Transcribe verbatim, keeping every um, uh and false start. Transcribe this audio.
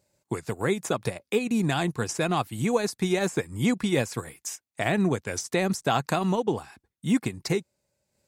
with rates up to eighty-nine percent off U S P S and U P S rates. And with the Stamps dot com mobile app, you can take